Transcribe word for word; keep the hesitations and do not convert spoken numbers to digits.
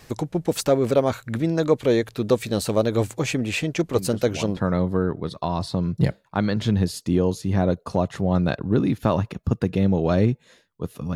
wykupu powstały w ramach gminnego projektu dofinansowanego w osiemdziesięciu procentach rządu. Turnover was awesome. Yep. I mentioned his steals. He had a clutch one that really felt like it put the game away with